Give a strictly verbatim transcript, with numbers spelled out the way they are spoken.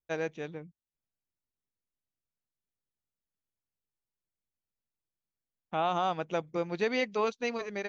चलो चलो। हाँ हाँ, मतलब मुझे भी एक दोस्त नहीं, मुझे मेरे